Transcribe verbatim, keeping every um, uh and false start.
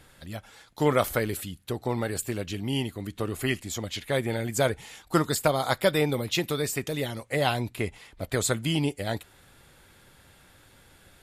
con Raffaele Fitto, con Maria Stella Gelmini, con Vittorio Felti, insomma cercare di analizzare quello che stava accadendo, ma il centrodestra italiano è anche Matteo Salvini, è anche